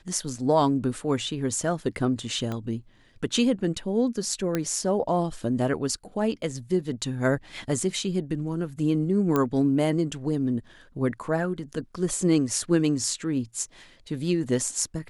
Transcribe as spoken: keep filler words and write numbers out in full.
This was long before she herself had come to Shelby, but she had been told the story so often that it was quite as vivid to her as if she had been one of the innumerable men and women who had crowded the glistening, swimming streets to view this spectacle.